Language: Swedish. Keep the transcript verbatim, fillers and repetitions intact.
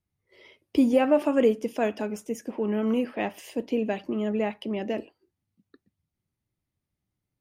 Pia var favorit i företagets diskussioner om ny chef för tillverkningen av läkemedel.